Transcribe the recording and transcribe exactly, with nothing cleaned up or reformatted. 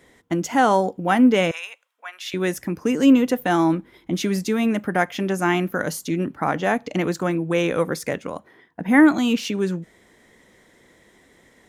until one day when she was completely new to film and she was doing the production design for a student project and it was going way over schedule. Apparently she was